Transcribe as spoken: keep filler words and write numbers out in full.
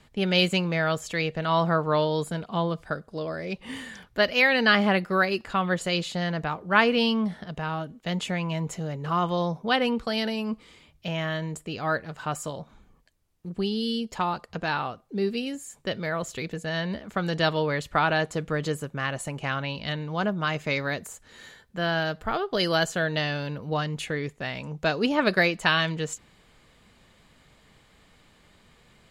the amazing Meryl Streep and all her roles and all of her glory. But Aaron and I had a great conversation about writing, about venturing into a novel, wedding planning, and the art of hustle. We talk about movies that Meryl Streep is in, from The Devil Wears Prada to Bridges of Madison County, and one of my favorites, the probably lesser known One True Thing. But we have a great time just